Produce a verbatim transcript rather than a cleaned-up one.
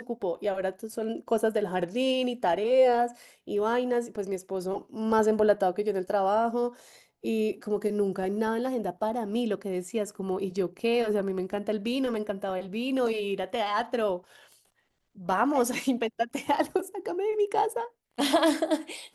ocupó y ahora t- son cosas del jardín y tareas y vainas, y pues mi esposo más embolatado que yo en el trabajo y como que nunca hay nada en la agenda para mí, lo que decías, como, ¿y yo qué? O sea, a mí me encanta el vino, me encantaba el vino y ir a teatro. Vamos, invéntate algo, sácame de mi casa.